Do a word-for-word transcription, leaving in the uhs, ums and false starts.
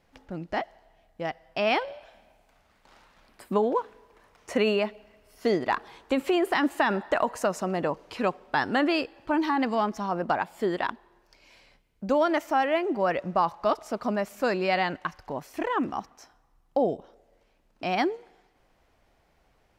punkter. Gör en, två, tre, fyra. Det finns en femte också som är då kroppen. Men vi, på den här nivån så har vi bara fyra. Då när föraren går bakåt så kommer följaren att gå framåt. Och en,